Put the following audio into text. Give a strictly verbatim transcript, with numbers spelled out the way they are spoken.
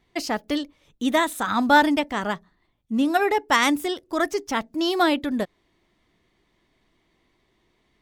ഷർട്ടിൽ ഇതാ സാമ്പാറിന്റെ കറ. നിങ്ങളുടെ പാൻസിൽ കുറച്ച് ചട്നിയുമായിട്ടുണ്ട്.